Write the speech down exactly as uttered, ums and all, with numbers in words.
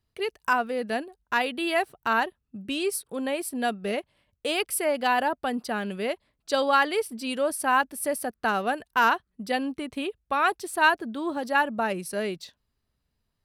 कृत आवेदन I D F R बीस उन्नैस नब्बे एक सए एगारह पन्चानबे चौवालीस जीरो सात सए सत्तावन आ जन्मतिथि पाँच सात दू हजार बाइस अछि।